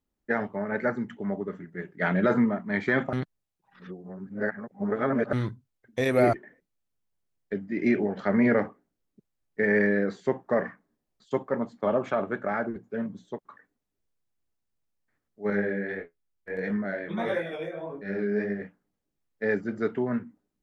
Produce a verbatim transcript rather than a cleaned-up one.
فيها مكونات لازم تكون موجوده في البيت، يعني لازم ما مش هينفع مم. من غير ما يتعمل. مم. ايه بقى؟ الدقيق والخميره، آه، السكر. السكر ما تستغربش على فكره، عادي بتتعمل بالسكر. و آه، إما- إما- آه، آه، زيت زيتون،